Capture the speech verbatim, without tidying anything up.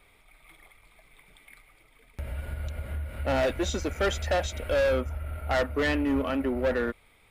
Uh, this is the first test of our brand new underwater